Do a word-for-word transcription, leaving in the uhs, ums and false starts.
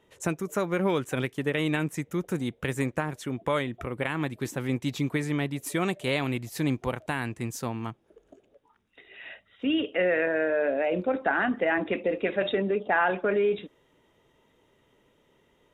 Santuzza Oberholzer, le chiederei innanzitutto di presentarci un po' il programma di questa venticinquesima edizione, che è un'edizione importante, insomma. Sì, eh, è importante anche perché facendo i calcoli